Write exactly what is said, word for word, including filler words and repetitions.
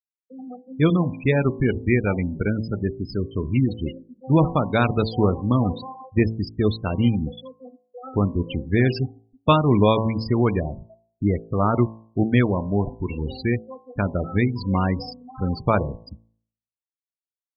Eu não quero perder a lembrança desse seu sorriso, do afagar das suas mãos, desses teus carinhos. Quando eu te vejo, paro logo em seu olhar, e é claro, o meu amor por você cada vez mais transparece.